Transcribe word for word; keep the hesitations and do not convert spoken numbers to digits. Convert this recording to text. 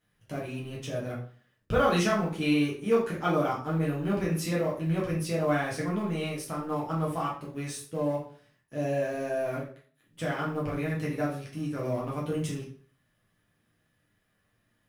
tarini, eccetera. Però diciamo che io, cre- allora, almeno il mio pensiero, il mio pensiero è, secondo me, stanno, hanno fatto questo, eh, cioè hanno praticamente ridato il titolo, hanno fatto vincere il